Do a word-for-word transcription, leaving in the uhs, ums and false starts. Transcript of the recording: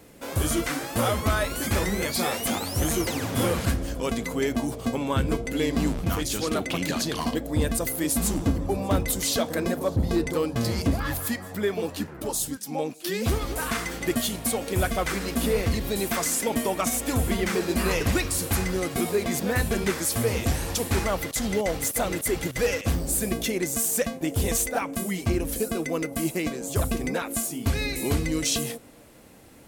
Alright, look, all the quegu, I'm man, no blame you. Face one up packaging, make me enter face two. People man too sharp can never be a Dundee. If he play monkey, boss with monkey. They keep talking like I really care. Even if I slump, dog, I still be a millionaire. Licks it to milk, the ladies mad, the niggas fair. Joked around for too long, it's time to take it there. Syndicators are set, they can't stop. We Adolf Hitler wanna be haters, y'all cannot see. Onyoshi.